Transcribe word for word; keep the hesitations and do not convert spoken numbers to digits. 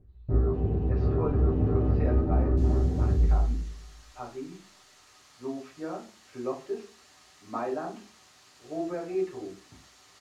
Es folgten Konzertreihen nach Cannes, Paris, Sofia, Vlottis, Mailand, Rovereto.